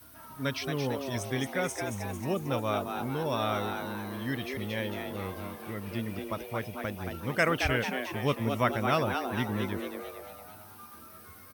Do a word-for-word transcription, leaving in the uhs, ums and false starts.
Начну издалека, с вводного, ну, а Юрич меня и, э, где-нибудь подхватит, поддержит. Ну, короче, вот мы два канала Лига Медиа.